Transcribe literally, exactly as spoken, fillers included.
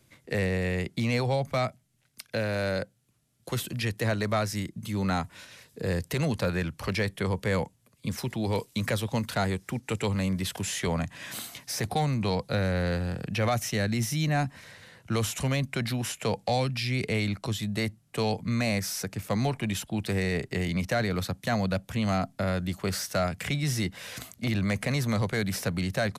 Eh, in Europa eh, questo getterà le basi di una eh, tenuta del progetto europeo in futuro, in caso contrario tutto torna in discussione. Secondo eh, Giavazzi e Alesina, lo strumento giusto oggi è il cosiddetto M E S, che fa molto discutere eh, in Italia, lo sappiamo da prima eh, di questa crisi, il meccanismo europeo di stabilità, il